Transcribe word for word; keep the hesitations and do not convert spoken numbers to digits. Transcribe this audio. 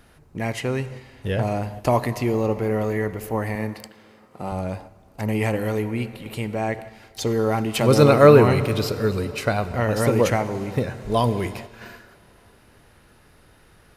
naturally. Yeah. Uh, talking to you a little bit earlier beforehand, uh, I know you had an early week. You came back, so we were around each other. It wasn't an early week, it's just an early travel. Or early travel week. Yeah, long week.